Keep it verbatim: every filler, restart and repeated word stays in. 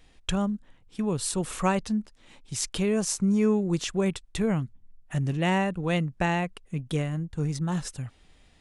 Tom, he was so frightened, he scarce knew which way to turn, and the lad went back again to his master.